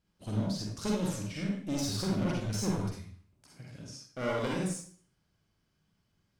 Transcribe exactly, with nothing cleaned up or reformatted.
Prenons, c'est très bien foutu, et ce serait dommage de passer à côté. La Grèce. Alors, la Grèce,